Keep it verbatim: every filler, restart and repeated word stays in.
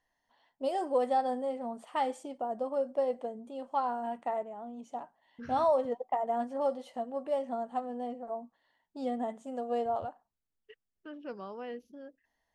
每个国家的那种菜系吧，都会被本地化改良一下，然后我觉得改良之后就全部变成了他们那种一言难尽的味道了。是什么味？是